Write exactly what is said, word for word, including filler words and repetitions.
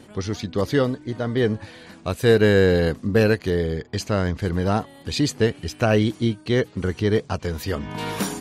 pues su situación y también hacer eh, ver que esta enfermedad existe, está ahí y que requiere atención.